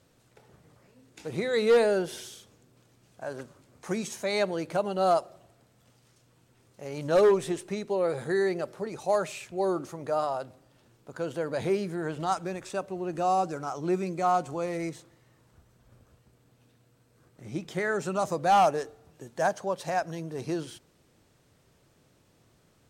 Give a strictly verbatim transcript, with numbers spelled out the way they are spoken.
But here he is as a priest family coming up, and he knows his people are hearing a pretty harsh word from God because their behavior has not been acceptable to God. They're not living God's ways. And he cares enough about it that that's what's happening to his